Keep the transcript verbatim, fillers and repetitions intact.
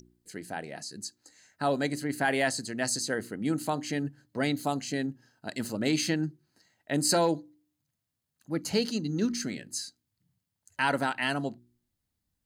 three fatty acids. How omega three fatty acids are necessary for immune function, brain function, uh, inflammation. And so we're taking the nutrients out of our animal